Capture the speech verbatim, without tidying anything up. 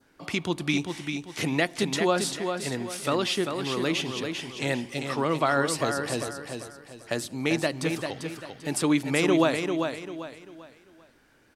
people to be, people to be connected, connected to us, to us and in fellowship and relationship. relationship. And, and, and coronavirus, and coronavirus has, has, has, has made, has that, made difficult. that difficult. And so we've, and made, so a we've made a way.